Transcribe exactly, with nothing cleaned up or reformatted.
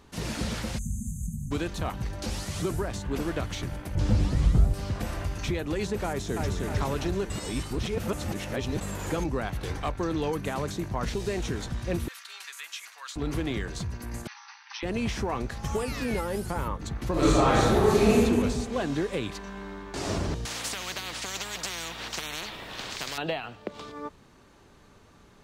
with a tuck, the breast with a reduction. She had LASIK eye surgery, collagen lip relief, she had gum grafting, upper and lower galaxy partial dentures, and fifteen Da Vinci porcelain veneers. Jenny shrunk twenty-nine pounds from a size fourteen to a slender eight. So without further ado, Katie, come on down.